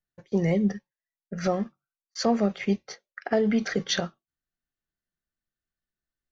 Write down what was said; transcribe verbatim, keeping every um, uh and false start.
Pinède, vingt, cent vingt-huit Albi-Treccia